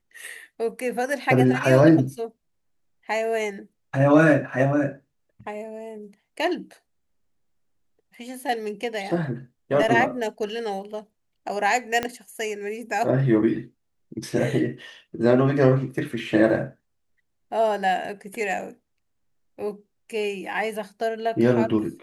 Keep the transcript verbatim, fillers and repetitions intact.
اوكي، فاضل طب حاجة تانية ولا الحيوان. خلصوا؟ حيوان. حيوان حيوان. حيوان كلب. مفيش اسهل من كده يعني. سهل ده يلا. رعبنا كلنا والله، او رعبنا انا شخصيا، ماليش دعوة. ايوه بيه. زي زي ما بيجري كتير في الشارع. اه لا، كتير اوي. اوكي، عايزة اختار لك يلا حرف. دورك.